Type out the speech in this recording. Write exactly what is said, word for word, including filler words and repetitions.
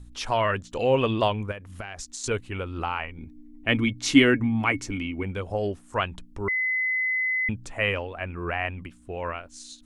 charged all along that vast circular line, and we cheered mightily when the whole front broke tail and ran before us.